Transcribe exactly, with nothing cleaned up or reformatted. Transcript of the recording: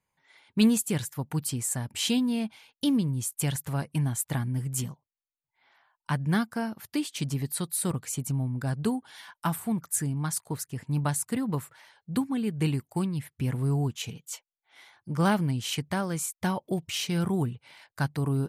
Министерство путей сообщения и Министерство иностранных дел. Однако в тысяча девятьсот сорок седьмом году о функции московских небоскребов думали далеко не в первую очередь. Главной считалась та общая роль, которую